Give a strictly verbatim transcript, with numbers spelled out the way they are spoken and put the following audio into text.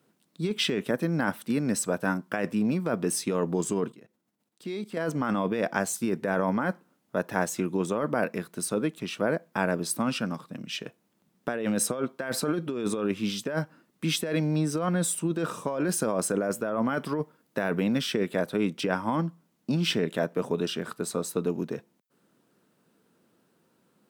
یک شرکت نفتی نسبتاً قدیمی و بسیار بزرگه که یکی از منابع اصلی درآمد و تاثیرگذار بر اقتصاد کشور عربستان شناخته میشه. برای مثال در سال دو هزار و هجده بیشترین میزان سود خالص حاصل از درآمد رو در بین شرکت‌های جهان این شرکت به خودش اختصاص داده بوده.